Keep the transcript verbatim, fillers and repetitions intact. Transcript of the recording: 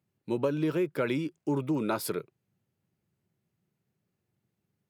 مبلغِ کڑی اردو نثر